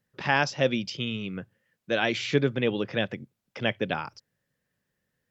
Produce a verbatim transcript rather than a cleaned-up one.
pass heavy team that I should have been able to connect the connect the dots.